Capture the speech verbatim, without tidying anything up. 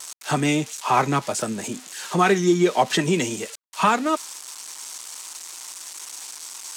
ہمیں ہارنا پسند نہیں، ہمارے لیے یہ آپشن ہی نہیں ہے۔ ہارنا